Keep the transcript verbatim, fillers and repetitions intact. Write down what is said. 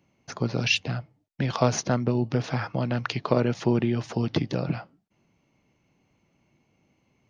گذاشتم. میخواستم به او بفهمانم که کار فوری و فوتی دارم.